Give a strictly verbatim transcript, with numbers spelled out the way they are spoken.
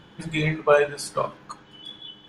gained by this talk.